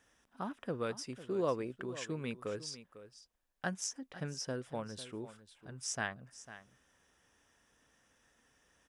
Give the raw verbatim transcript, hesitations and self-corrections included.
Afterwards, he flew away to a shoemaker's and set himself on his roof and sang.